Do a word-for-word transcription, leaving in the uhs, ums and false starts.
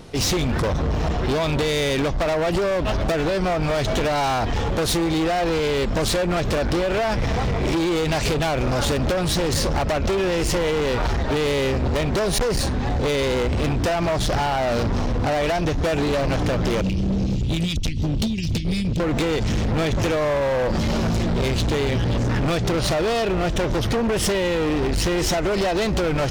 cinco, donde los paraguayos perdemos nuestra posibilidad de poseer nuestra tierra y enajenarnos. Entonces, a partir de ese de, de entonces eh, entramos a, a las grandes pérdidas de nuestra tierra. Y nuestra cultura también, porque nuestro este, nuestro saber, nuestra costumbre se, se desarrolla dentro de nuestra